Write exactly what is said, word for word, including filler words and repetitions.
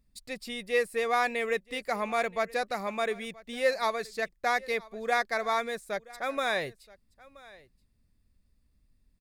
स्पष्ट छी जे सेवानिवृत्तिक हमर बचत हमर वित्तीय आवश्यकताकेँ पूरा करबामे सक्षम अछि।